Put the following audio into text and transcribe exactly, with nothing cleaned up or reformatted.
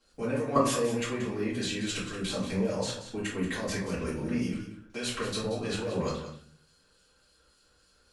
Whenever one thing which we believe is used to prove something else, which we consequently believe, this principle is relevant.